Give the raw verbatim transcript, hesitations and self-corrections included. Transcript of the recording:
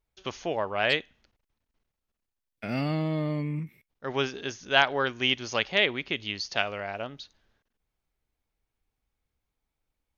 before, right? Um. Or was is that where Lead was like, hey, we could use Tyler Adams?